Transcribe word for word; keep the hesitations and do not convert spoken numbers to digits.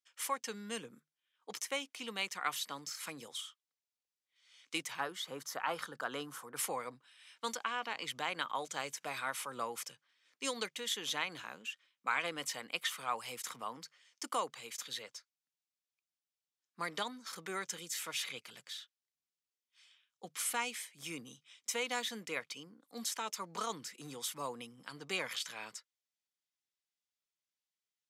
Forte Mullum, op twee kilometer afstand van Jos. Dit huis heeft ze eigenlijk alleen voor de vorm, want Ada is bijna altijd bij haar verloofde, die ondertussen zijn huis, waar hij met zijn ex-vrouw heeft gewoond, te koop heeft gezet. Maar dan gebeurt er iets verschrikkelijks. Op vijf juni tweeduizend dertien ontstaat er brand in Jos' woning aan de Bergstraat.